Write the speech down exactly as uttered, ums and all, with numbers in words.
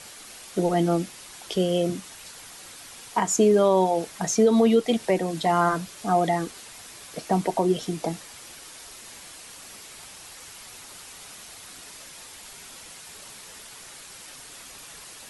bueno, que ha sido, ha sido muy útil, pero ya ahora está un poco viejita.